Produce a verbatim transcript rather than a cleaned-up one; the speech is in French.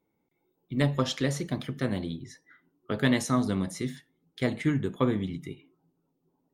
Une approche classique en cryptanalyse: reconnaissance de motifs, calcul de probabilité.